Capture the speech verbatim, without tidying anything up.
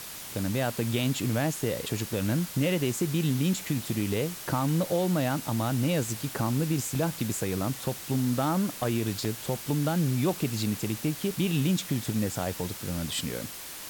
Veyahut da genç üniversite çocuklarının neredeyse bir linç kültürüyle kanlı olmayan ama ne yazık ki kanlı bir silah gibi sayılan, toplumdan ayırıcı, toplumdan yok edici nitelikteki bir linç kültürüne sahip olduklarını düşünüyorum.